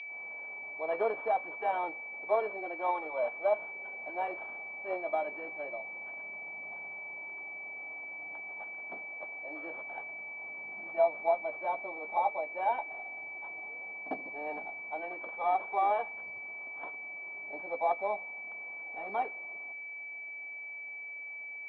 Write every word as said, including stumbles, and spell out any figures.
when I go to strap this down, the boat isn't going to go anywhere. So that's a nice thing about a J-cradle. And you just, I'll walk my straps over the top like that, and underneath the crossbar, into the buckle, and you might